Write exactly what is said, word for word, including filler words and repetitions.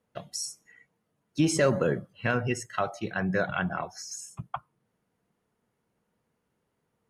Giselbert held his county under Arnulf.